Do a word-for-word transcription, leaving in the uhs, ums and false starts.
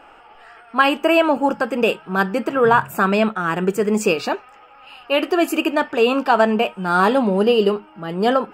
മൈത്രേയ മുഹൂർത്തത്തിന്റെ മധ്യത്തിലുള്ള സമയം ആരംഭിച്ചതിന് ശേഷം എടുത്തു വെച്ചിരിക്കുന്ന പ്ലെയിൻ കവറിന്റെ നാലു മൂലയിലും മഞ്ഞളും